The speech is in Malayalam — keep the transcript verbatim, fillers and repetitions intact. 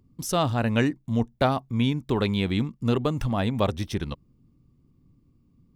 മാംസാഹാരങ്ങൾ മുട്ട മീൻ തുടങ്ങിയവയും നിർബന്ധമായും വർജ്ജിച്ചിരുന്നു